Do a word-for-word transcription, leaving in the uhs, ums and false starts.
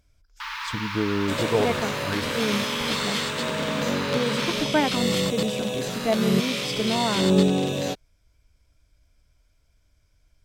Celui de, de Bordeaux. D'accord. Oui. Et, et du coup, pourquoi la grande distribution ? Qu'est-ce qui t'a mené justement à...